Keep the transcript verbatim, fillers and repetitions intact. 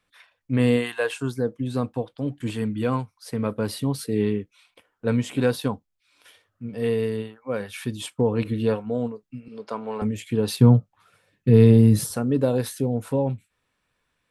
Mais la chose la plus importante que j'aime bien, c'est ma passion, c'est la musculation. Et ouais, je fais du sport régulièrement, not- notamment la musculation, et ça m'aide à rester en forme